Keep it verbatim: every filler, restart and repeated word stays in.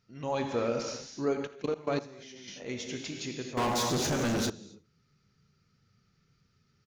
Neuwirth wrote Globalization, a Strategic Advance for Feminism.